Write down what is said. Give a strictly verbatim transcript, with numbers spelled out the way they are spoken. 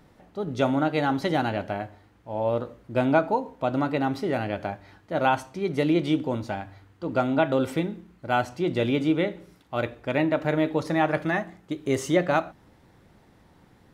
तो जमुना के नाम से जाना जाता है और गंगा को पद्मा के नाम से जाना जाता है। तो राष्ट्रीय जलीय जीव कौन सा है? तो गंगा डॉल्फिन राष्ट्रीय जलीय जीव है। और करंट अफेयर में क्वेश्चन याद रखना है कि एशिया का